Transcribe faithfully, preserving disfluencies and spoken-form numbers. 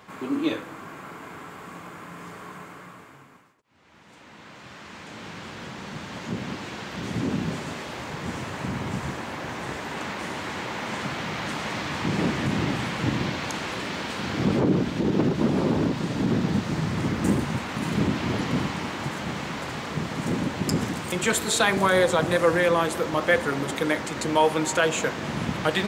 wouldn't you? In just the same way as I'd never realised that my bedroom was connected to Malvern Station. I didn't